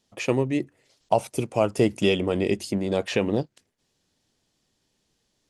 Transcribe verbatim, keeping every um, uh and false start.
Akşama bir after party ekleyelim hani etkinliğin akşamına.